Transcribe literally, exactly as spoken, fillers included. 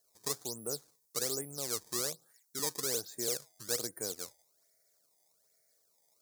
profundes per a la innovació i la creació de riquesa.